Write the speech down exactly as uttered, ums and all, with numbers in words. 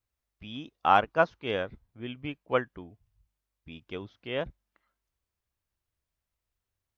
P R का square will be equal to P Q square.